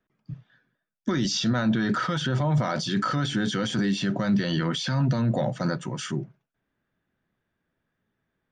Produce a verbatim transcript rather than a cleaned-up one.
布里奇曼对科学方法及科学哲学的一些观点有相当广泛的着述。